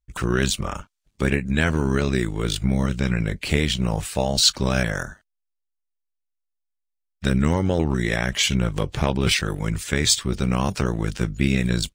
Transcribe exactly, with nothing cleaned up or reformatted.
charisma, but it never really was more than an occasional false glare. The normal reaction of a publisher when faced with an author with a B in his